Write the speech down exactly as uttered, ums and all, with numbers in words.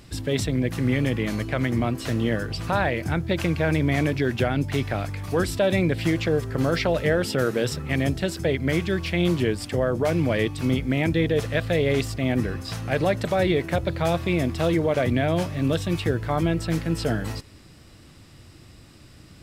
is facing the community in the coming months and years. Hi, I'm Pitkin County Manager John Peacock. We're studying the future of commercial air service and anticipate major changes to our runway to meet mandated F A A standards. I'd like to buy you a cup of coffee and tell you what I know and listen to your comments and concerns.